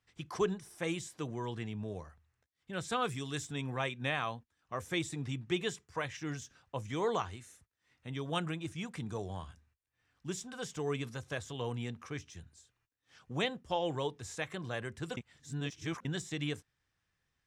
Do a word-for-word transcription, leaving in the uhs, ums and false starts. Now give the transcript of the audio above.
He couldn't face the world anymore. You know, some of you listening right now are facing the biggest pressures of your life, and you're wondering if you can go on. Listen to the story of the Thessalonian Christians. When Paul wrote the second letter to the in the city of